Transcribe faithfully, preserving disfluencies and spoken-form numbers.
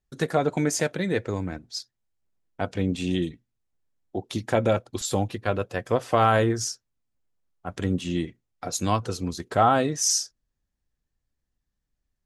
O teclado eu comecei a aprender, pelo menos. Aprendi o que cada, o som que cada tecla faz, aprendi as notas musicais,